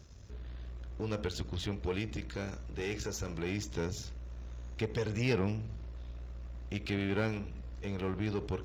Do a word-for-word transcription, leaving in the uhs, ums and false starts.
una persecución política de ex asambleístas que perdieron y que vivirán en el olvido por